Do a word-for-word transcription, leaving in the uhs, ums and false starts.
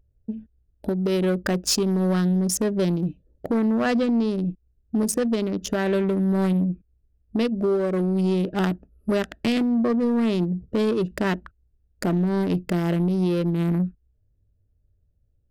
obedo ka cimo wang Museveni kun waco ni Museveni ocwalo lumony me guro wiye ot wek en Bobi Wine pe ikat ka mo i kare me yer meno.